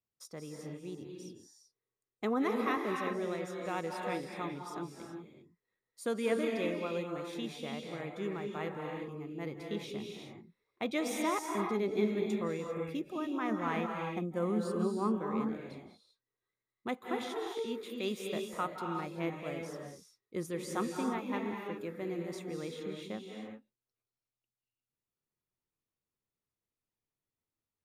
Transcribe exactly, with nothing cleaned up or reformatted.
studies and readings. And when that happens, I realize God is trying to tell me something. So the other day, while in my she shed, where I do my Bible reading and meditation, I just sat and did an inventory of the people in my life and those no longer in it. My question for each face that popped in my head was, is there something I haven't forgiven in this relationship?